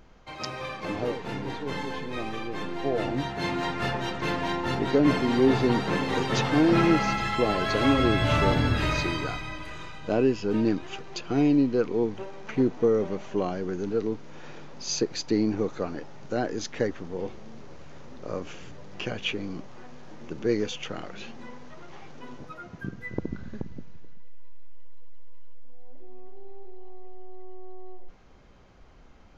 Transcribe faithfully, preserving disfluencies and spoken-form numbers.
I hope it's all pushing on the little horn. We're going to be using the tiniest flies. I'm not even sure you can see that. That is a nymph, a tiny little pupa of a fly with a little sixteen hook on it. That is capable of catching the biggest trout.